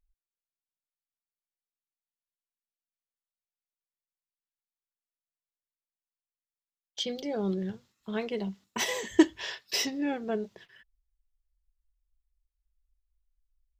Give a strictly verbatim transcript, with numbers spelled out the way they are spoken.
Kim diyor onu ya? Hangi laf? Bilmiyorum ben.